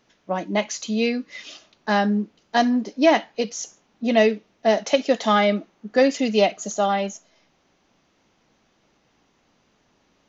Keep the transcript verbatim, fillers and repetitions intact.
right next to you. Um, and yeah, it's, you know, uh, take your time, go through the exercise.